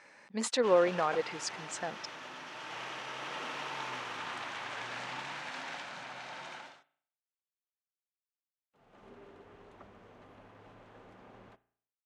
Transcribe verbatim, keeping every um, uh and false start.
Mister Lorry nodded his consent.